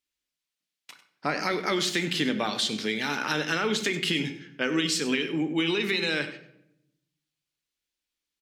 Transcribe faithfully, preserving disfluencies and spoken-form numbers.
I, I, I was thinking about something, I, and I was thinking uh, recently, we live in a